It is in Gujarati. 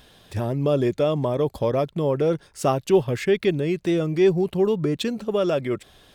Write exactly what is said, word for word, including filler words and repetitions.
ધ્યાનમાં લેતાં મારો ખોરાકનો ઓર્ડર સાચો હશે કે નહીં તે અંગે હું થોડો બેચેન થવા લાગ્યો છું.